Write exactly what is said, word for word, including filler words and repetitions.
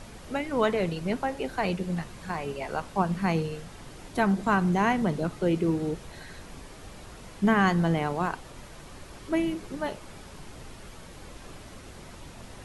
ไม่รู้ว่าเดี๋ยวนี้ไม่ค่อยมีใครดูหนังไทยอ่ะละครไทยจำความได้เหมือนจะเคยดูนานมาแล้วอะไม่ไม่